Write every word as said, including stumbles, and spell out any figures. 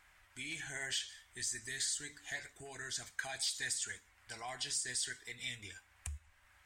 Bihar is the district headquarters of Kutch District, the largest district in India.